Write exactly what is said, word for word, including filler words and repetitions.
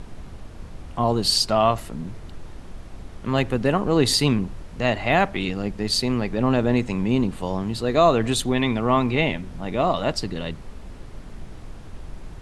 all this stuff, and I'm like, but they don't really seem that happy. Like, they seem like they don't have anything meaningful. And he's like, oh, they're just winning the wrong game. Like, oh, that's a good idea.